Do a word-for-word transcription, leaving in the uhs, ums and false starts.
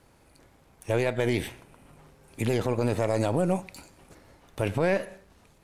le voy a pedir. Y le dijo el conde Cerdaña, bueno, pues fue